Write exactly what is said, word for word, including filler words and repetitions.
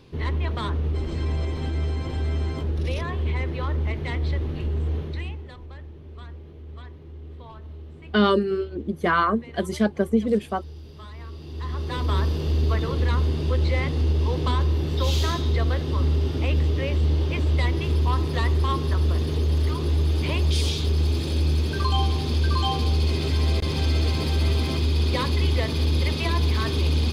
धन्यवाद। May I have your attention, please? Train number one one four six. Ähm, ja, also ich hatte das nicht mit dem schwarzen. Ahmedabad, Vadodara, Ujjain, Bhopal, Somnath, Jabalpur Express is standing on platform number two. Thank you. यात्रीगण कृपया ध्यान दें,